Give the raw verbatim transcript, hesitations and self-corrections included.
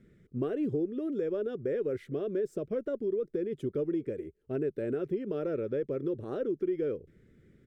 મારી home loan લેવાના બે વર્ષમાં મેં સફળતાપૂર્વક તેની ચૂકવણી કરી અને તેનાથી મારા હૃદય પરનો ભાર ઉતરી ગયો.